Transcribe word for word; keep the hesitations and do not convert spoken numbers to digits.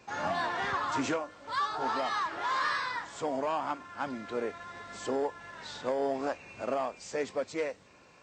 چی شد؟ سغرا هم همینطوره. سغرا سهش با چیه؟